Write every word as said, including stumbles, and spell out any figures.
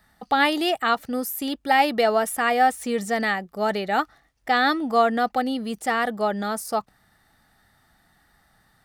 तपाईँले आफ्नो सिपलाई व्यवसाय सिर्जना गरेर काम गर्न पनि विचार गर्न सक्नुहुन्छ।